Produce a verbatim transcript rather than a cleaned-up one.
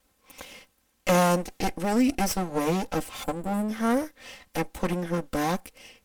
And it really is a way of humbling her and putting her back